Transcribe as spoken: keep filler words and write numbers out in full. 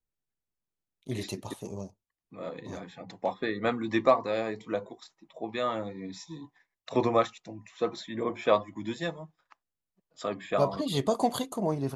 Il était C'était parfait, ouais, ouais, il ouais. avait fait un temps parfait. Et même le départ derrière et tout, la course, c'était trop bien. Et c'est trop dommage qu'il tombe tout seul parce qu'il aurait pu faire du coup deuxième, hein. Ça aurait pu faire Mais un. après, j'ai pas compris comment il est